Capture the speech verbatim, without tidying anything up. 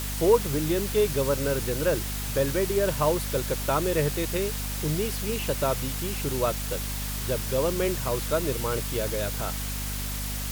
Fort William के governor general Belvedere house Calcutta में रहते थे उन्नीसवीं शताब्दी की शुरुआत तक, जब गवर्नमेंट हाउस का निर्माण किया गया था।